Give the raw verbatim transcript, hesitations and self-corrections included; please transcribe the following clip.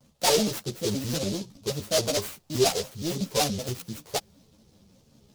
keine Spezialisierung. Das ist halt, dass ihr auf jeden Fall richtig